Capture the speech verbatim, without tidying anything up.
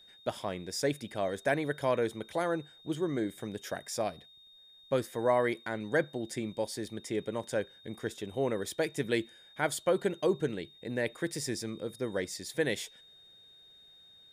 behind the safety car as Danny Ricciardo's McLaren was removed from the track side. Both Ferrari and Red Bull team bosses Mattia Binotto and Christian Horner respectively have spoken openly in their criticism of the race's finish.